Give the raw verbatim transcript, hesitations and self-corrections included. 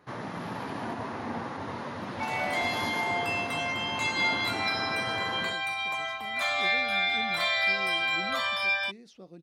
Soit